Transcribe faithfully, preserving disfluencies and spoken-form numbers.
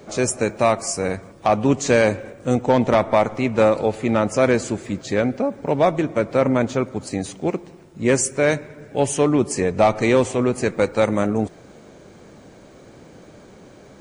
aceste taxe aduce în contrapartidă o finanțare suficientă, probabil pe termen cel puțin scurt este o soluție. Dacă e o soluție pe termen lung,